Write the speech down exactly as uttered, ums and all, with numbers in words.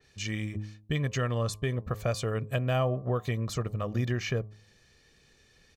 being a journalist, being a professor, and, and now working sort of in a leadership